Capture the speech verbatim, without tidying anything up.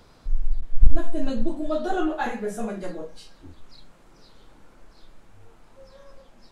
ndaxte nag bëgguma dara lu arrivé sama njaboot ci